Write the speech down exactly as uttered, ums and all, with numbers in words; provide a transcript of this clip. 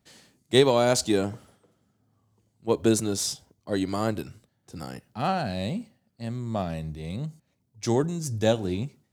Gabe, I'll ask you, what business are you minding tonight? I am minding Jordan's Deli